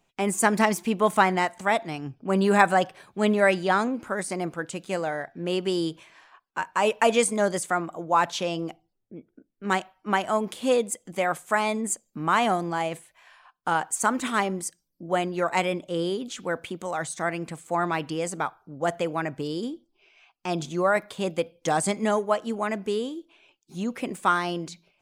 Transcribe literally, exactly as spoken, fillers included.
And sometimes people find that threatening when you have like, when you're a young person in particular, maybe I, I just know this from watching my, my own kids, their friends, my own life. Uh, sometimes when you're at an age where people are starting to form ideas about what they want to be, and you're a kid that doesn't know what you want to be, you can find